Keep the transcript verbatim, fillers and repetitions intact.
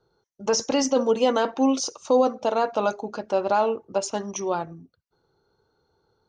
Després de morir a Nàpols fou enterrat a la cocatedral de Sant Joan.